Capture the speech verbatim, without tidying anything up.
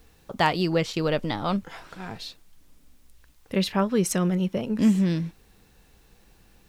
that you wish you would have known? Oh, gosh. There's probably so many things. Mm-hmm.